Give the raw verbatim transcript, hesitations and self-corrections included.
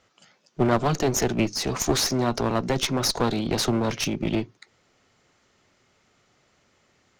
Una volta in servizio fu assegnato alla decima Squadriglia Sommergibili.